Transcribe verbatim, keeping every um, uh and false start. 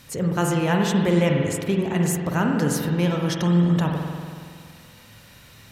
im brasilianischen Belém ist wegen eines Brandes für mehrere Stunden unterbrochen.